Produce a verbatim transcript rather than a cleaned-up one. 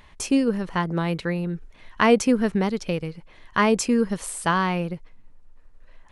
too have had my dream. I too have meditated. I too have sighed.